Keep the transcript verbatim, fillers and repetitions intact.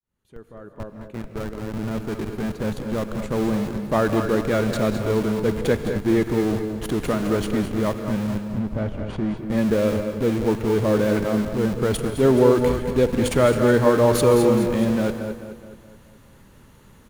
Sarah Fire Department, I can't brag on them enough. They did a fantastic job controlling. Fire did break out inside the building. They protected the vehicle, still trying to rescue the occupant in the passenger seat. And uh, they just worked really hard at it. I'm very impressed with their work. Deputies tried very hard also, and, and uh,